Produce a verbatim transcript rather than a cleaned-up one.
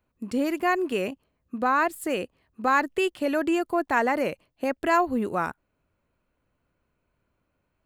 ᱰᱷᱮᱨᱜᱟᱱ ᱜᱮ ᱵᱟᱨ ᱥᱮ ᱵᱟᱹᱲᱛᱤ ᱠᱷᱮᱞᱚᱸᱰᱤᱭᱟᱹ ᱠᱚ ᱛᱟᱞᱟᱨᱮ ᱦᱮᱯᱨᱟᱣ ᱦᱩᱭᱩᱜᱼᱟ ᱾